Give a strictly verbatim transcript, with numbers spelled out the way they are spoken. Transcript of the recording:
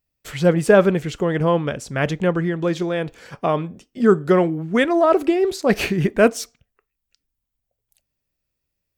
For seventy-seven, if you're scoring at home, that's magic number here in Blazerland. Um, you're going to win a lot of games. Like, that's